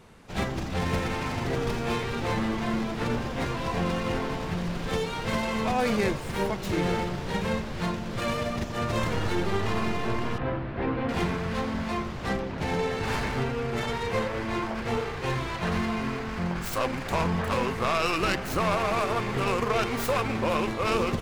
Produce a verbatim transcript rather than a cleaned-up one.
Oh, you fucking... Some talk of Alexander and some of her